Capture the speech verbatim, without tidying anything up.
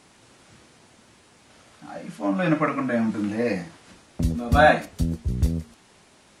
ఐఫోన్లో వినపడకుండా ఏముంటుంది బాబాయ్.